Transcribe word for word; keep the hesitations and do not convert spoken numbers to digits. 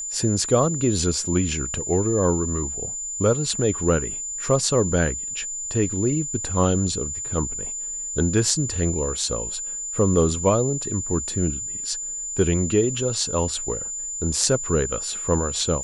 Since God gives us leisure to order our removal, let us make ready, truss our baggage, take leave betimes of the company, and disentangle ourselves from those violent importunities that engage us elsewhere and separate us from ourselves.